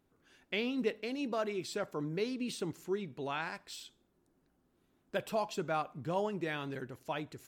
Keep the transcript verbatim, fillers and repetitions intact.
aimed at anybody except for maybe some free blacks that talks about going down there to fight to